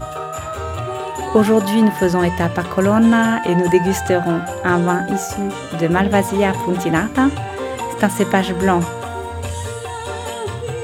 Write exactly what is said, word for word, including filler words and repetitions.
Aujourd'hui, nous faisons étape à Colonna et nous dégusterons un vin issu de Malvasia Puntinata. C'est un cépage blanc